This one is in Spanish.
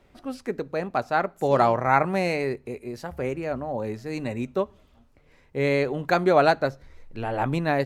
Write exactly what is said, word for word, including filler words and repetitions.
cosas que te pueden pasar por sí. ahorrarme esa feria, ¿no? Ese dinerito. Eh, un cambio de balatas. La lámina